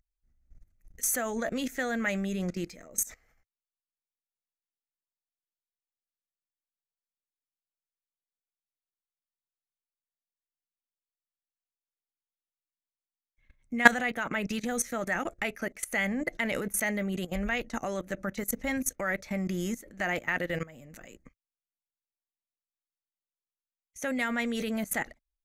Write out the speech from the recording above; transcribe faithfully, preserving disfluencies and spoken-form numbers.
So let me fill in my meeting details. Now that I got my details filled out, I click send, and it would send a meeting invite to all of the participants or attendees that I added in my invite. So now my meeting is set.